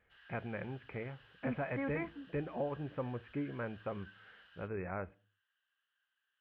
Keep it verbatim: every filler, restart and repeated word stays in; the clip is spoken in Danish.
er den andens kaos. Altså at den, den orden, som måske man som, hvad ved jeg,